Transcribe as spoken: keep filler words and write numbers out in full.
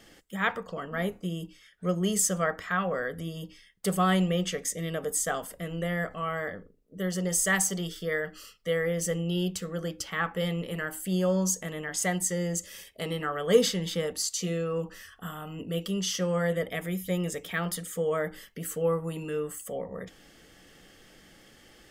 Capricorn, right? The release of our power, the divine matrix in and of itself. And there are there's a necessity here. There is a need to really tap in in our feels and in our senses and in our relationships to um, making sure that everything is accounted for before we move forward.